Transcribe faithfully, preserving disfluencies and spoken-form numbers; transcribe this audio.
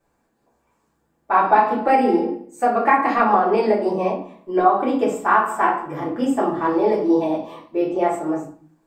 पापा की परी सबका कहा मानने लगी हैं, नौकरी के साथ साथ घर भी संभालने लगी हैं। बेटियां समझ